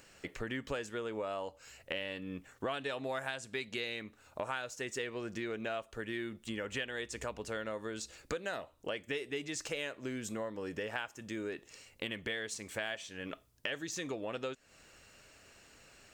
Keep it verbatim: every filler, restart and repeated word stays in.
Like, Purdue plays really well, and Rondale Moore has a big game. Ohio State's able to do enough. Purdue, you know, generates a couple turnovers. But no, like, they, they just can't lose normally. They have to do it in embarrassing fashion, and every single one of those